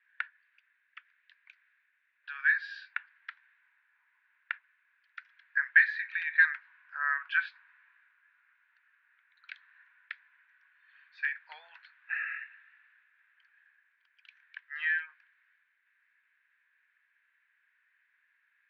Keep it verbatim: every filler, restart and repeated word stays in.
do this, and basically you can uh, just say old, new,